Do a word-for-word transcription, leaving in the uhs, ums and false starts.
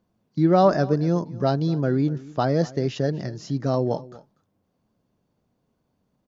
Irau Avenue, Brani Marine Fire Station and Seagull Walk.